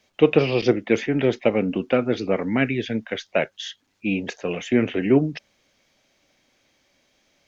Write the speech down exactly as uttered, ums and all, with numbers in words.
Totes les habitacions estaven dotades d'armaris encastats i instal·lacions de llums.